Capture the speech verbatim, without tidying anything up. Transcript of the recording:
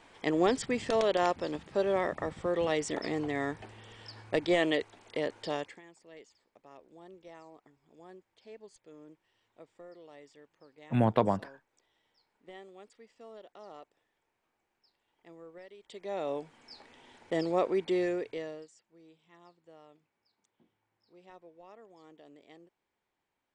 And once we fill it up and have put our, our fertilizer in there, again, it, it uh, translates about one gallon, one tablespoon of fertilizer per gallon. So then once we fill it up and we're ready to go, then what we do is we have the we have a water wand on the end.